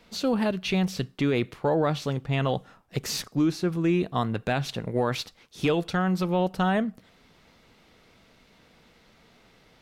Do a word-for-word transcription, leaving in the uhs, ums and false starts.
Also had a chance to do a pro wrestling panel exclusively on the best and worst heel turns of all time.